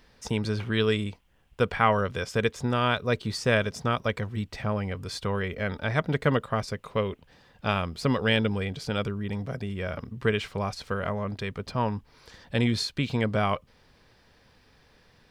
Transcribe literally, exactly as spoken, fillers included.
seems is really the power of this, that it's not, like you said, it's not like a retelling of the story. And I happened to come across a quote um, somewhat randomly in just another reading by the um, British philosopher Alain de Botton, and he was speaking about